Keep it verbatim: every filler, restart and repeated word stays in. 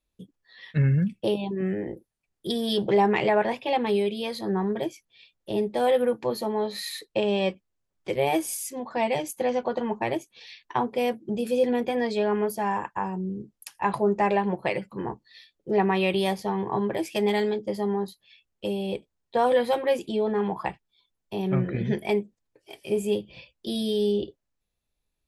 Ujú. Em, y la, ma- la verdad es que la mayoría son hombres. En todo el grupo somos eh, tres mujeres, tres a cuatro mujeres, aunque difícilmente nos llegamos a, a, mm, a juntar las mujeres, como la mayoría son hombres. Generalmente somos eh, todos los hombres y una mujer. Ok. Em, en- eh, sí,